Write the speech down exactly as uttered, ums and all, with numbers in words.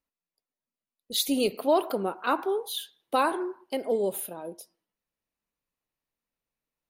Der stie kuorke mei apels, parren en oarfrút.